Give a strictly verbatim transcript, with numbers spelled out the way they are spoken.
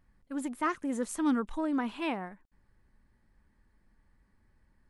It was exactly as if someone were pulling my hair.